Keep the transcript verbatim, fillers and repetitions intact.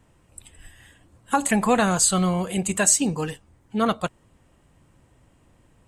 Altre ancora sono entità singole, non appartenenti